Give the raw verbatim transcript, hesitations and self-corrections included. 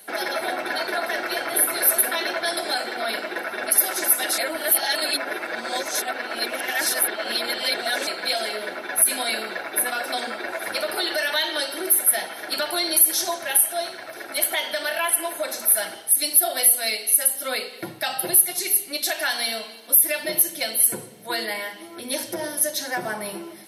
И покуль не сошел простой, мне стать до маразму хочется свинцовой своей сестрой, как выскочить нечаканную у сребной цукенцы, вольная и нехто зачарованный.